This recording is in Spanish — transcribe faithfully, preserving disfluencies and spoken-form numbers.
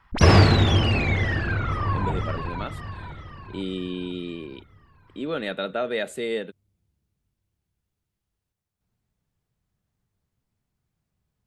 en vez de para los demás. Y, y bueno, y a tratar de hacer